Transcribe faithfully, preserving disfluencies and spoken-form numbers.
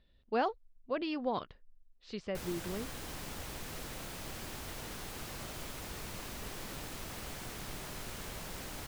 "Well, what do you want?" she said rudely.